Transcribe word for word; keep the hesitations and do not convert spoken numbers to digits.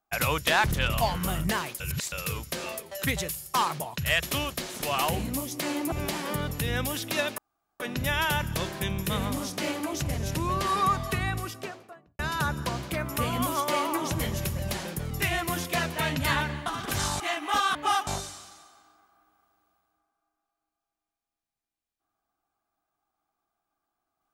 Aerodactyl. Hominites. Fidget Arbok. É tudo, pessoal. Temos, temos, temos que apanhar Pokémon. Temos, temos, temos que uh, temos que apanhar Pokémon. Temos, temos, temos que apanhar. Temos que apanhar Pokémon.